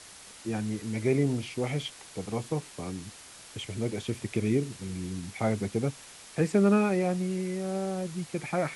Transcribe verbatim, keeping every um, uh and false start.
يعني مجالي مش وحش كدراسة، فمش محتاج اشفت كارير من حاجة زي كده، بحيث ان انا يعني آه، دي كده حاجة